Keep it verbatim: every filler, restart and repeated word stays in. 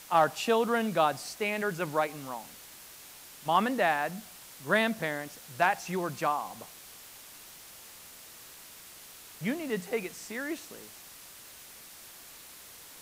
our children God's standards of right and wrong. Mom and dad, grandparents, that's your job. You need to take it seriously.